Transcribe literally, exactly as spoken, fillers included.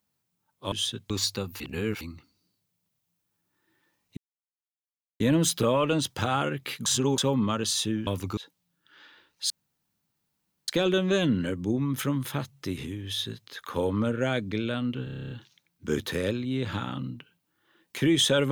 av Gustav Irving. Genom stadens park slog sommarsus av Gustav. Skall den Wennerbom från fattighuset kommer raglande, butelj i hand, kryssar